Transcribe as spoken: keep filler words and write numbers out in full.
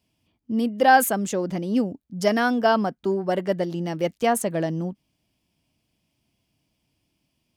ನಿದ್ರಾ ಸಂಶೋಧನೆಯು ಜನಾಂಗ ಮತ್ತು ವರ್ಗದಲ್ಲಿನ ವ್ಯತ್ಯಾಸಗಳನ್ನು